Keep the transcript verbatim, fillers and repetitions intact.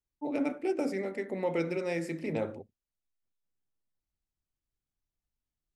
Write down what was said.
como ganar plata, sino que como aprender una disciplina, po.